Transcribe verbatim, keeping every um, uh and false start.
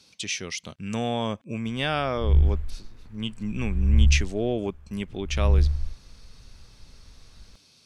еще что. Но у меня вот ни, ну, ничего вот не получалось.